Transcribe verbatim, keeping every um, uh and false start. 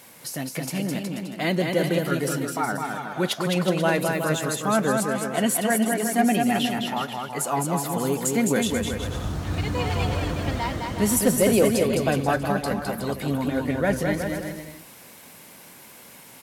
sent containment and the deadly Ferguson fire, which claimed the lives of first responders and has threatened Yosemite National Park, is almost fully extinguished. This is the video taken by Mark Carton, a Filipino-American resident